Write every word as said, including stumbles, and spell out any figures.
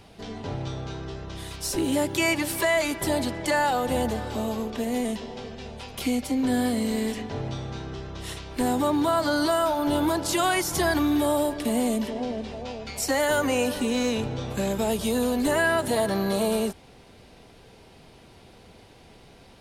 See, I gave you faith, turned your doubt into hope, and can't deny it. Now I'm all alone and my joys turn them open. Tell me, where are you now that I need?